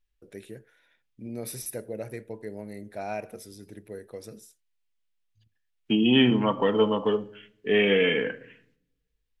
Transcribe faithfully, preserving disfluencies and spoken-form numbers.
estrategia. No sé si te acuerdas de Pokémon en cartas o ese tipo de cosas. Sí, me acuerdo, me acuerdo. Eh,